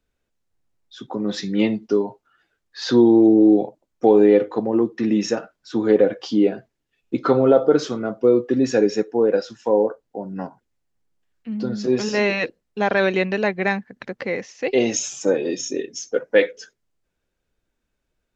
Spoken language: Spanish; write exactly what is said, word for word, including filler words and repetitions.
su conocimiento, su poder, cómo lo utiliza, su jerarquía y cómo la persona puede utilizar ese poder a su favor o no. Mm, el Entonces, de la rebelión de la granja, creo que es, ¿sí? ese es, es perfecto.